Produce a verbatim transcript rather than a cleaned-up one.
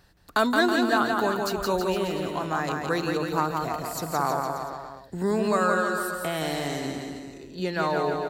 I'm really not going to go in on my radio podcast about rumors and, you know,